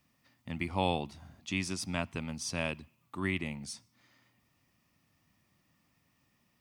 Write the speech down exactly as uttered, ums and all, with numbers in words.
And behold, Jesus met them and said, "Greetings."